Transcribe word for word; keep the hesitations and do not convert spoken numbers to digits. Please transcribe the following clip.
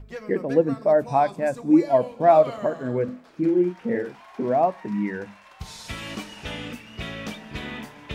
Here at the Live Inspired Podcast, we are proud to partner with Healy Cares throughout the year.